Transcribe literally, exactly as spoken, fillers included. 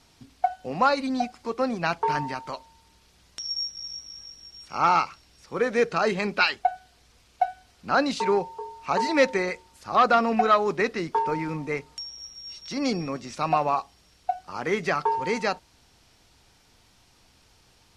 お参りに行くことになったんじゃと。さあ、それで大変たい。何しろ初めて沢田の村を出ていくというんで、七人の爺様はあれじゃこれじゃ。